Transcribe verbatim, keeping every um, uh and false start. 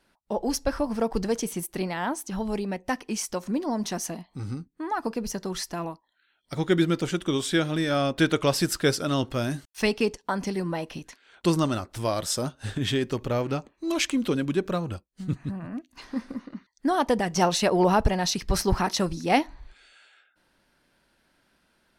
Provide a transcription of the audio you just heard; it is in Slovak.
O úspechoch v roku dvetisíctrinásť hovoríme takisto v minulom čase. Uh-huh. No ako keby sa to už stalo. Ako keby sme to všetko dosiahli a to je to klasické z en el pé. Fake it until you make it. To znamená tvár sa, že je to pravda, no až kým to nebude pravda. Uh-huh. No a teda ďalšia úloha pre našich poslucháčov je...